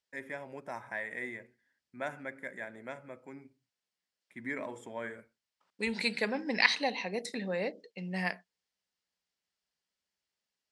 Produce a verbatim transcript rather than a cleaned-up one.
هتلاقي فيها متعة حقيقية مهما ك يعني مهما كنت كبير أو صغير. ويمكن كمان من أحلى الحاجات في الهوايات إنها